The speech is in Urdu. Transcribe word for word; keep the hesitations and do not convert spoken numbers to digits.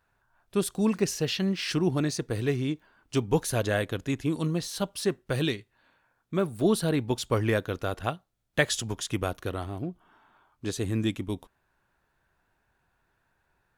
تو اسکول کے سیشن شروع ہونے سے پہلے ہی جو بکس آ جایا کرتی تھیں ان میں سب سے پہلے میں وہ ساری بکس پڑھ لیا کرتا تھا. ٹیکسٹ بکس کی بات کر رہا ہوں, جیسے ہندی کی بک